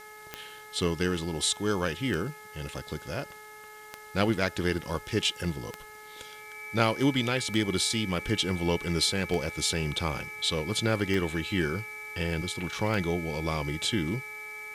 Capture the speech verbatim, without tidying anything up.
So there is a little square right here, and if I click that, now we've activated our pitch envelope. Now, it would be nice to be able to see my pitch envelope and the sample at the same time. So let's navigate over here, and this little triangle will allow me to